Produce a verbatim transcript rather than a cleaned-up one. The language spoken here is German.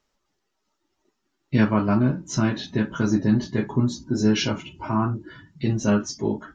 Er war lange Zeit der Präsident der Kunstgesellschaft Pan in Salzburg.